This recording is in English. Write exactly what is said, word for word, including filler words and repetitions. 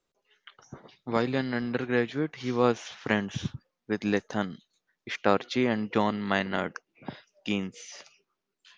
While an undergraduate, he was friends with Lethan Starchy and John Maynard Keynes.